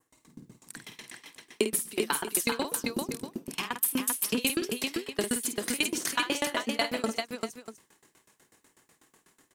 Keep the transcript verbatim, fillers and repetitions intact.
Inspiration, Herzensthemen. Das ist die Predigtreihe, in der wir uns